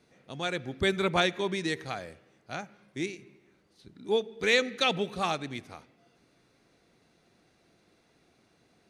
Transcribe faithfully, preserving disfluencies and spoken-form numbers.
हमारे भूपेंद्र भाई को भी देखा है, हा? भी वो प्रेम का भूखा आदमी था।